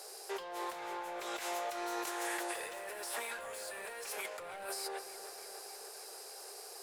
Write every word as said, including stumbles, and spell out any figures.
Eres mi luz, eres mi paz.